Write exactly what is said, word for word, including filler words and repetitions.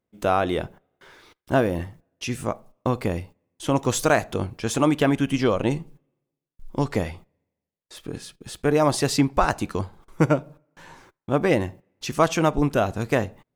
Italia. Va bene, ci fa... Ok, sono costretto, cioè se no mi chiami tutti i giorni? Ok, Sper- speriamo sia simpatico. Va bene, ci faccio una puntata, ok?